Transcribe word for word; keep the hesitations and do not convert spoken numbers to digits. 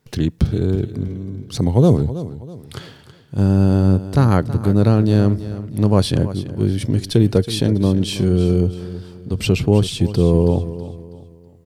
trip samochodowy. E, tak, bo generalnie, no właśnie, jakbyśmy chcieli tak sięgnąć do przeszłości, to